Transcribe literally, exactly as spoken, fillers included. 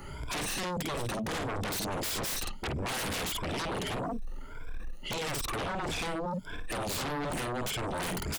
I think in the world is not just man has created him, he has created him and so he wants to live.